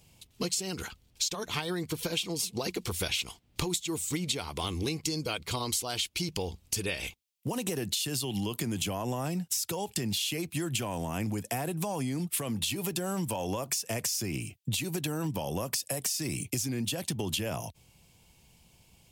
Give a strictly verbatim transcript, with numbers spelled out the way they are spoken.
Like Sandra. Start hiring professionals like a professional. Post your free job on linkedin dot com slash people today. Want to get a chiseled look in the jawline? Sculpt and shape your jawline with added volume from Juvederm Volux X C. Juvederm Volux X C is an injectable gel.